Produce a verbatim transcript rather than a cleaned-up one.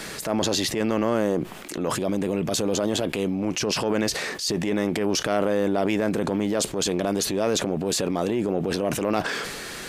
estamos asistiendo, ¿no? Eh, lógicamente con el paso de los años a que muchos jóvenes se tienen que buscar eh, la vida, entre comillas, pues en grandes ciudades como puede ser Madrid, como puede ser Barcelona,